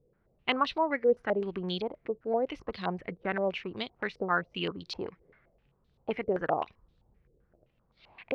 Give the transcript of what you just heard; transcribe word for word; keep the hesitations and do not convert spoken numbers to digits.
And much more rigorous study will be needed before this becomes a general treatment for SARS C o V two, if it does at all.